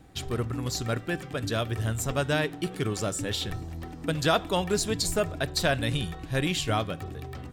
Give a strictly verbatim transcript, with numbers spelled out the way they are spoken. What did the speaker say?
ਪੁਰਬ ਨੂੰ ਸਮਰਪਿਤ ਪੰਜਾਬ ਵਿਧਾਨ ਸਭਾ ਦਾ ਇੱਕ ਰੋਜ਼ਾ ਸੈਸ਼ਨ। ਪੰਜਾਬ ਕਾਂਗਰਸ ਵਿੱਚ ਸਭ ਅੱਛਾ ਨਹੀਂ, ਹਰੀਸ਼ ਰਾਵਤ।